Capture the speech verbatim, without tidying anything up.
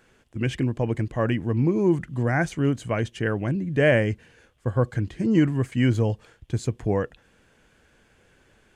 The Michigan Republican Party removed grassroots Vice Chair Wendy Day for her continued refusal to support